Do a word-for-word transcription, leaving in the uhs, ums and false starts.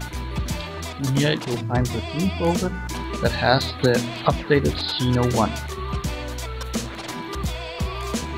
And here you'll find the theme folder that has the updated Xeno one.